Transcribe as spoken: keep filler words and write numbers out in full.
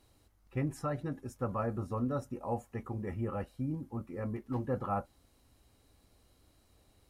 Kennzeichnend ist dabei besonders die Aufdeckung der Hierarchien und die Ermittlung der Draht